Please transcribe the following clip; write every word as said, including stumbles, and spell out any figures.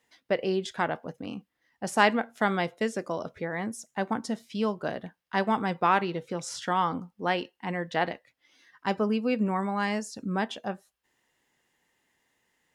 but age caught up with me. Aside from my physical appearance, I want to feel good. I want my body to feel strong, light, energetic. I believe we've normalized much of